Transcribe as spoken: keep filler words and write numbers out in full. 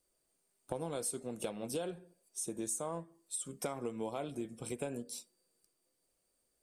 Pendant la Seconde Guerre mondiale, ses dessins soutinrent le moral des Britanniques.